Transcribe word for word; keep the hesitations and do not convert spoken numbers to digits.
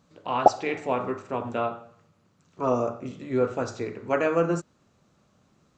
are straightforward from the uh, your first aid. Whatever the